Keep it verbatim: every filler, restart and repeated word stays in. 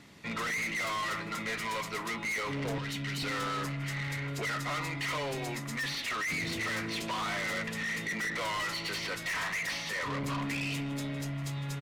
graveyard in the middle of the Rubio Forest Preserve, where untold mysteries transpired in regards to satanic ceremony.